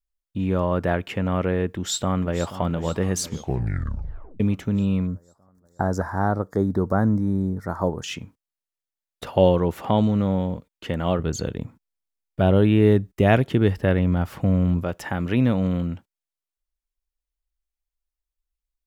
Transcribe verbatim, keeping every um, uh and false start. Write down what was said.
یا در کنار دوستان و یا خانواده حس میکنیم که میتونیم از هر قید و بندی رها باشیم. تعارف هامونو کنار بذاریم. برای درک بهتر این مفهوم و تمرین اون